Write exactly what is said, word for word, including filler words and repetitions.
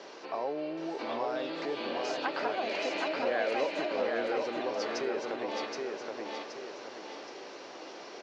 Oh my goodness. I cried. I cried. Yeah, a lot of people. Yeah, there was a lot of tears. A lot of tears. A lot of tears.